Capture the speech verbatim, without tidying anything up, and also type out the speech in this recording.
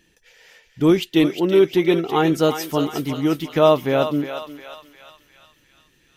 Durch den unnötigen Einsatz von Antibiotika werden